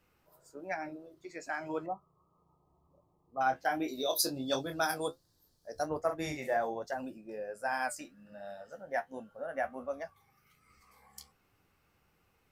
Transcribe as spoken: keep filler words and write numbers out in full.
Sướng ngang chiếc xe sang luôn nhá. Và trang bị thì option thì nhiều bên mã luôn. Đấy, tắp lô tắp đi thì đều trang bị da xịn rất là đẹp luôn, rất là đẹp luôn các bác nhé.